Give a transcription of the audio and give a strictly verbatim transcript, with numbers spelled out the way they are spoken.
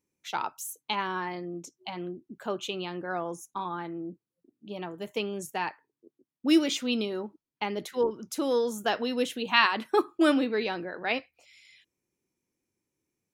workshops and and coaching young girls on, you know, the things that we wish we knew and the tool tools that we wish we had when we were younger, right?